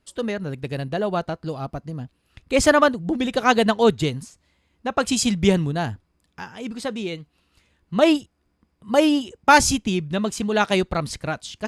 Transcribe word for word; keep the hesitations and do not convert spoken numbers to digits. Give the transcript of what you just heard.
customer, nadagdagan ng dalawa, tatlo, apat, lima. Kaysa naman bumili ka kagad ng audience na pagsisilbihan mo na. Ah, ibig sabihin, may may positive na magsimula kayo from scratch.